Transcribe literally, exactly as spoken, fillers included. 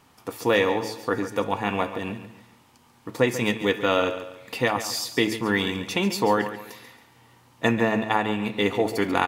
the flails for his double hand weapon, replacing it with a Chaos Space Marine chainsword, and then adding a holstered